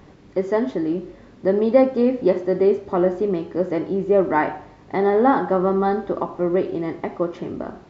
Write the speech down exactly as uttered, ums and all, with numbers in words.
essentially the media gave yesterday's policymakers an easier ride and allowed government to operate in an echo chamber